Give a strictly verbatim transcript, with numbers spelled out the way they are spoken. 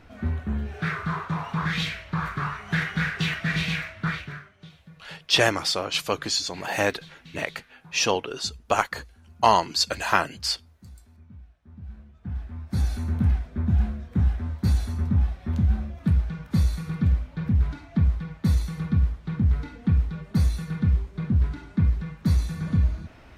Chair massage focuses on the head, neck, shoulders, back, arms, and hands.